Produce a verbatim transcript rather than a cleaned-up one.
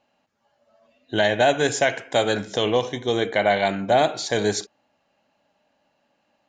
La edad exacta del zoológico de Karagandá se desconoce.